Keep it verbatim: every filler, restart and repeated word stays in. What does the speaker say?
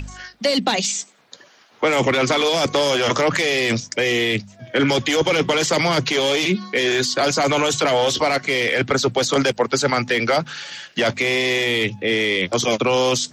del país. Bueno, cordial saludo a todos. Yo creo que eh, el motivo por el cual estamos aquí hoy es alzando nuestra voz para que el presupuesto del deporte se mantenga, ya que eh, nosotros